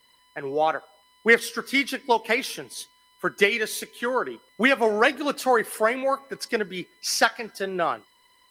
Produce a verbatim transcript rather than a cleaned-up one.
and water. We have strategic locations for data security. We have a regulatory framework that's going to be second to none.